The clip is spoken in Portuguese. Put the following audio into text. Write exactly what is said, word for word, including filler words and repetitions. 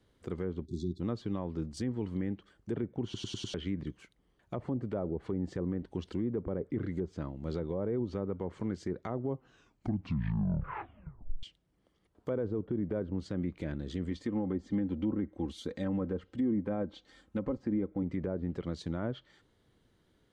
através do Projeto Nacional de Desenvolvimento de Recursos Hídricos. A fonte de água foi inicialmente construída para irrigação, mas agora é usada para fornecer água protegida. Para as autoridades moçambicanas, investir no abastecimento do recurso é uma das prioridades na parceria com entidades internacionais